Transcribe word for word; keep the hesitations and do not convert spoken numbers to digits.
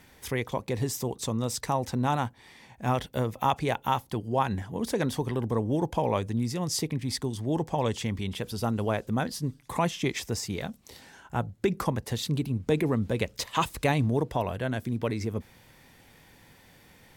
Three o'clock, get his thoughts on this. Carl Tanana out of Apia after one. We're also going to talk a little bit of water polo. The New Zealand Secondary Schools Water Polo Championships is underway at the moment. It's in Christchurch this year. A big competition, getting bigger and bigger. Tough game, water polo. I don't know if anybody's ever